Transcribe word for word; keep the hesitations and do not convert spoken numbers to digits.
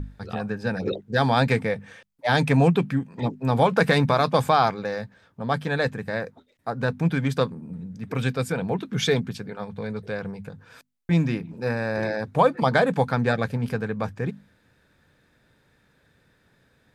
Macchine del genere. Vediamo anche che è anche molto più... Una, una volta che hai imparato a farle, una macchina elettrica è, dal punto di vista di progettazione, molto più semplice di un'auto endotermica. Quindi eh, poi magari può cambiare la chimica delle batterie.